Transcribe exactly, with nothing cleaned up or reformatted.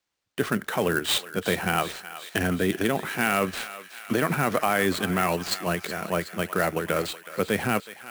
different colors that they have, and they, they don't have they don't have eyes and mouths like uh, like like Graveler does, but they have